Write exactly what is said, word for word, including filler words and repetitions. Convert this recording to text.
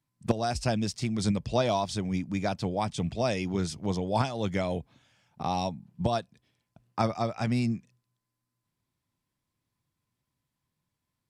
the last time this team was in the playoffs and we we got to watch them play was was a while ago. Uh, but I, I, I mean,